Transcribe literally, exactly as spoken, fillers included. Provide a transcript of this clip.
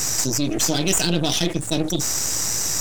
So I guess out of a hypothetical